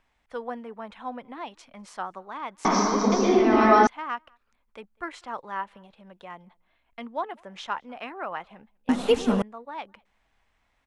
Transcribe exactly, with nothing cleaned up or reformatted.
So when they went home at night and saw the lads sitting there on his hack, they burst out laughing at him again, and one of them shot an arrow at him and hit him in the leg.